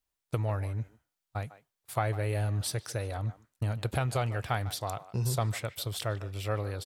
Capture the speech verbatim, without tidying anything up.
the morning, like five a.m., six a.m. You know, it depends on your time slot. Mm-hmm. Some ships have started as early as